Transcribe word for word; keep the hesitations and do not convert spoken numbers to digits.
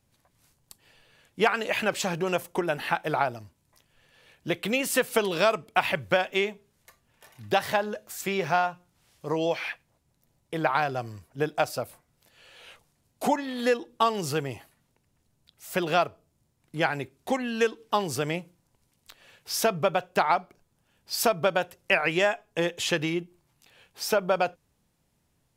يعني إحنا بشاهدونا في كل أنحاء العالم. الكنيسة في الغرب أحبائي دخل فيها روح العالم للأسف. كل الأنظمة في الغرب، يعني كل الأنظمة سببت تعب، سببت إعياء شديد، سببت